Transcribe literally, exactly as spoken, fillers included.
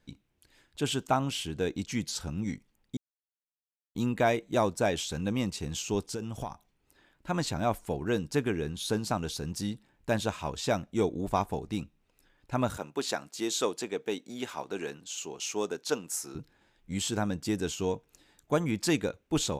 这是当时的一句成语，应该要在神的面前说真话。他们想要否认这个人身上的神迹，但是好像又无法否定。他们很不想接受这个被医好的人所说的证词，于是他们接着说，关于这个不守